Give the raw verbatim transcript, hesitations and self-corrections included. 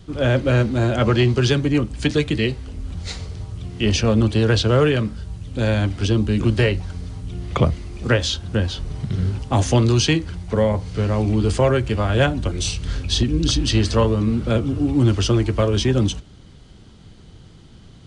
Aberdeen, per esempio, fit like today. I això no té res a veure amb, eh, per exemple, Good Day. Clar. Res, res. Mm-hmm. Al fons sí, però per algú de fora que va allà, doncs, si, si, si es troba una persona que parla així, doncs